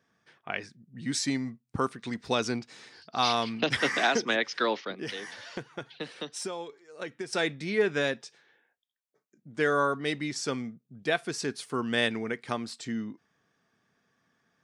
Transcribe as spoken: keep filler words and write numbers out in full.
I, you seem perfectly pleasant. Um, Ask my ex-girlfriend, Dave. So, like, this idea that there are maybe some deficits for men when it comes to